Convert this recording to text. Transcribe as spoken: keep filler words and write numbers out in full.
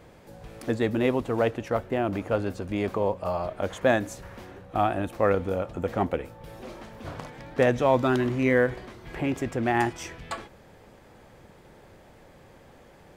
is they've been able to write the truck down because it's a vehicle uh, expense uh, and it's part of the, of the company. Bed's all done in here, painted to match.